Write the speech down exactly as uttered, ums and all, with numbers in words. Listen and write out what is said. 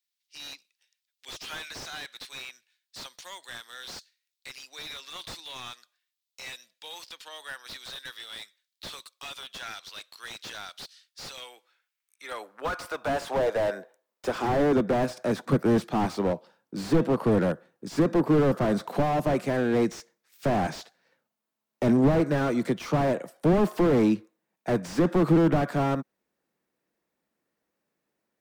he was trying to decide between some programmers, and he waited a little too long, and both the programmers he was interviewing took other jobs, like great jobs. So, you know, what's the best way then to hire the best as quickly as possible? ZipRecruiter. ZipRecruiter finds qualified candidates fast. And right now, you could try it for free at zip recruiter dot com.